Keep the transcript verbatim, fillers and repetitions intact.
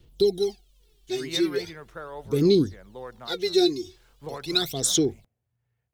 Togo, Nigeria, Benin, Abidjan, Burkina Faso,